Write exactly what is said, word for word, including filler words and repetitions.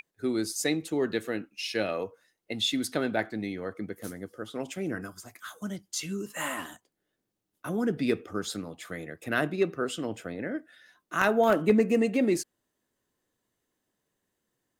who was same tour, different show. And she was coming back to New York and becoming a personal trainer. And I was like, I want to do that. I want to be a personal trainer. Can I be a personal trainer? I want, gimme, gimme, gimme.